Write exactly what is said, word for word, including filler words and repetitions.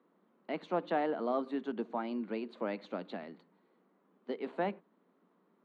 Extra child allows you to define rates for extra child. The effect